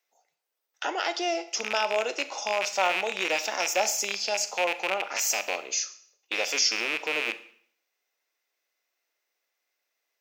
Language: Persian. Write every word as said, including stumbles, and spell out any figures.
اما اگه تو موارد کارفرما یه دفعه از دست یکی از کارکنان عصبانی شد، یه دفعه شروع میکنه به